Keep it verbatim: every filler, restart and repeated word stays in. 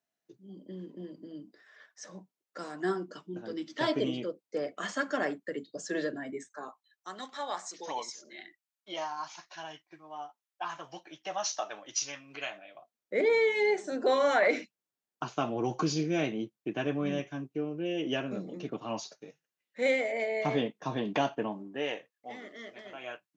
うんうんうんうん。そっか、なんかほんとね、鍛えてる人って朝から行ったりとかするじゃないですか。あのパワーすごいですよね。いや、朝から行くのは、あ、でも僕行ってました。でもいちねんぐらい前は。ええ、すごい。朝もろくじぐらいに行って、誰もいない環境でやるのも結構楽しくて。へえ。カフェカフェインガッて飲んで、うんうんうん。や